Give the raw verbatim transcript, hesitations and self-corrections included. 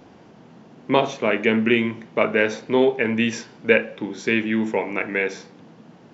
Much like gambling, but there's no Andy's Dad to save you from nightmares.